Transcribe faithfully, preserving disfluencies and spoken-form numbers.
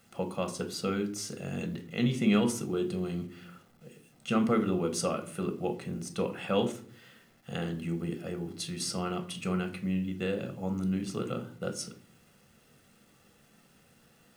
podcast episodes and anything else that we're doing, jump over to the website philip watkins dot health and you'll be able to sign up to join our community there on the newsletter. That's